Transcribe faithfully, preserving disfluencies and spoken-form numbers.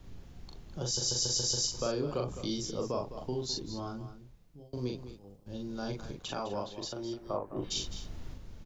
As biographies about Koh Sik Wan, Wong Meng Voon and Lai Kew Chai was recently published.